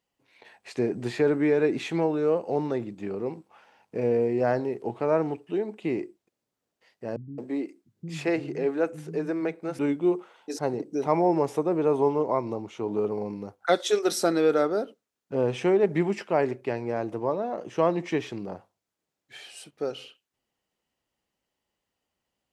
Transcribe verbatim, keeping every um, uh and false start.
İşte, dışarı bir yere işim oluyor, onunla gidiyorum. Eee, yani, o kadar mutluyum ki, yani, bir şey, evlat edinmek nasıl duygu, hani, Kesinlikle. tam olmasa da biraz onu anlamış oluyorum onunla. Kaç yıldır seninle beraber? Eee, şöyle, bir buçuk aylıkken geldi bana, şu an üç yaşında. Üf, süper.